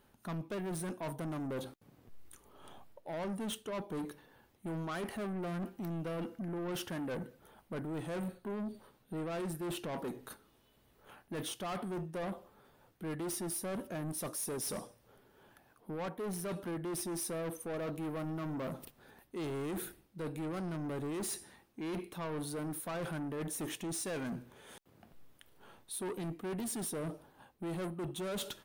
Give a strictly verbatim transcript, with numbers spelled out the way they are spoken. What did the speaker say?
comparison of the numbers. All this topic you might have learned in the lower standard, but we have to revise this topic. Let's start with the predecessor and successor. What is the predecessor for a given number? If the given number is eight thousand five hundred sixty-seven, so in predecessor we have to just